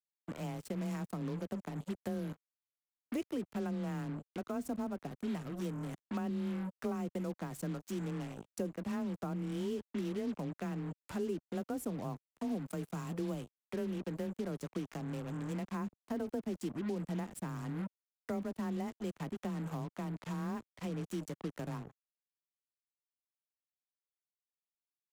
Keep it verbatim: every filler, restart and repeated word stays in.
แอร์ใช่ไหมคะฝั่งนู้นก็ต้องการฮีเตอร์วิกฤตพลังงานแล้วก็สภาพอากาศที่หนาวเย็นเนี่ยมันกลายเป็นโอกาสสำหรับจีนยังไงจนกระทั่งตอนนี้มีเรื่องของการผลิตแล้วก็ส่งออกผ้าห่มไฟฟ้าด้วยเรื่องนี้เป็นเรื่องที่เราจะคุยกันในวันนี้นะคะท่านดร.ไพจิตรวิบูลย์ธนสารรองประธานและเลขาธิการหอการค้าไทยในจีนจะคุยกับเรา